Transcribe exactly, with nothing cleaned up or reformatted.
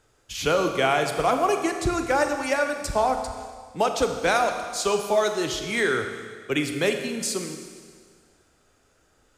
show, guys, but I want to get to a guy that we haven't talked much about so far this year, but he's making some